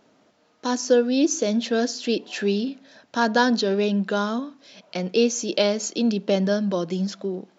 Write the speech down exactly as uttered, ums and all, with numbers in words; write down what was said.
Pasir Ris Central Street three Padang Jeringau and A C S Independent Boarding School